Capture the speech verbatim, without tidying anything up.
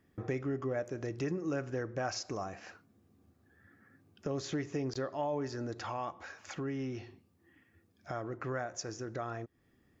big regret that they didn't live their best life. Those three things are always in the top three uh, regrets as they're dying.